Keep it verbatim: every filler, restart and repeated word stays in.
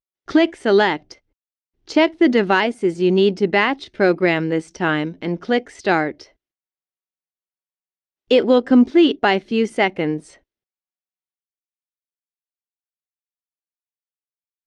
Click Select. Check the devices you need to batch program this time and click Start. It will complete by few seconds.